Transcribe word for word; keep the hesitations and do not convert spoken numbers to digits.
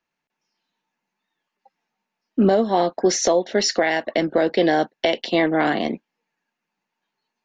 Mohawk was sold for scrap and broken up at Cairnryan.